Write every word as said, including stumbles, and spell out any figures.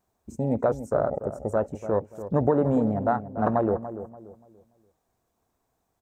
с ними, кажется, так сказать, еще, ну, более-менее, да, нормалек.